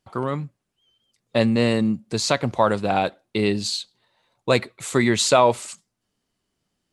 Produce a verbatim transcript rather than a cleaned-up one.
locker room. And then the second part of that is like for yourself,